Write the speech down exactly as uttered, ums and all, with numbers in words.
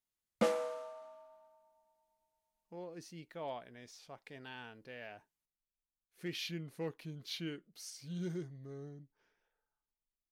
What has he got in his fucking hand here? Fish and fucking chips. Yeah, man.